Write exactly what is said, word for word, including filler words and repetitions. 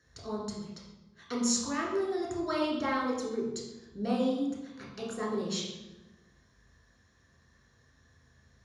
on to it, and scrambling a little way down its route, made an examination.